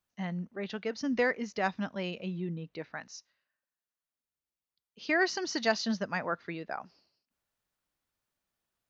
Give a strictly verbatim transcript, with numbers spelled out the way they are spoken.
and Rachel Gibson, there is definitely a unique difference. Here are some suggestions that might work for you, though.